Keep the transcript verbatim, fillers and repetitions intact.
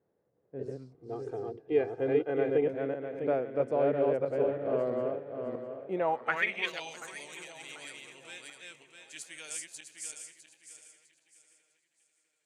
It's not common. Yeah, and, and, and I think, and, and I think that, that's all you really have to say. Um, um, you know, I think he's overrated a little bit, just because, just because.